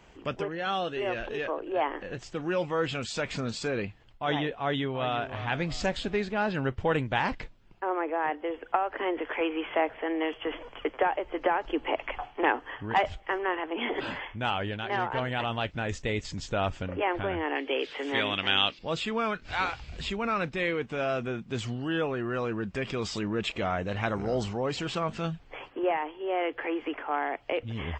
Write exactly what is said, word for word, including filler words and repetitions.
But the reality, uh, people, yeah, it's the real version of Sex in the City. Are right. you are you, uh, are you uh, having sex with these guys and reporting back? Oh my God, there's all kinds of crazy sex, and there's just it's, it's a docu-pic. No, I, I'm not having it. No, you're not. No, you're going I'm, out on like nice dates and stuff, and yeah, I'm going out on dates and feeling them out. Well, she went. Uh, she went on a date with uh, the, this really, really ridiculously rich guy that had a Rolls Royce or something. Yeah, he had a crazy car. It, yeah.